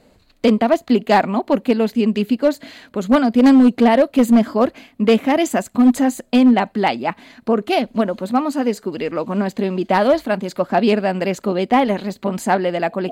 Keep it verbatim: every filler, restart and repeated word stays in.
intentaba explicar, ¿no? Porque los científicos, pues bueno, tienen muy claro que es mejor dejar esas conchas en la playa. ¿Por qué? Bueno, pues vamos a descubrirlo con nuestro invitado. Es Francisco Javier de Andrés Coveta, él es responsable de la colección